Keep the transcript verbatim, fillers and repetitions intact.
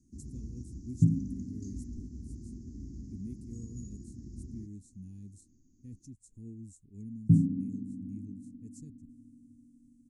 fellows wish them for various purposes. To make arrowheads, spears, knives, hatchets, hoes, ornaments, nails, needles, et cetera.